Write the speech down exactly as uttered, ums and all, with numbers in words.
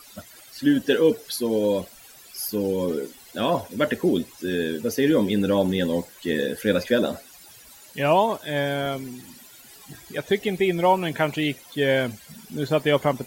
sluter upp så, så ja, det vart det coolt. Eh, vad säger du om inramningen och eh, fredagskvällen? Ja, eh, jag tycker inte inramningen kanske gick... Eh, nu satte jag framför